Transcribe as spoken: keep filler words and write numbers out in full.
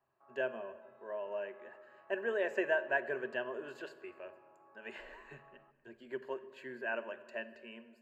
demo, we're all like, and really I say that that good of a demo, it was just FIFA. I mean, like you could pl- choose out of like ten teams